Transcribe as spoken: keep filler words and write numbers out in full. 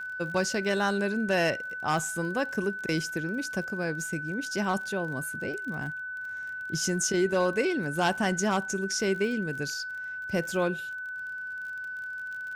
Başa gelenlerin de aslında kılık değiştirilmiş, takım elbise giymiş cihatçı olması değil mi? İşin şeyi de o değil mi? Zaten cihatçılık şey değil midir? Petrol